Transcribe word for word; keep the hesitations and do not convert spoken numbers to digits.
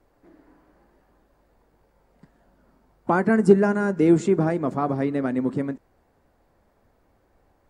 પાટણ જિલ્લાના દેવશીભાઈ મફાભાઈને માનનીય મુખ્યમંત્રી